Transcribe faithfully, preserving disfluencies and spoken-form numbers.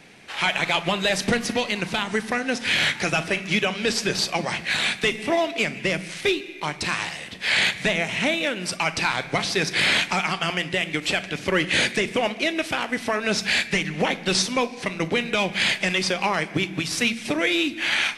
All right, I got one last principle in the fiery furnace because I think you don't miss this. All right, they throw them in. Their feet are tied. Their hands are tied. Watch this. I, I'm in Daniel chapter three. They throw them in the fiery furnace. They wipe the smoke from the window and they say, all right, we, we see three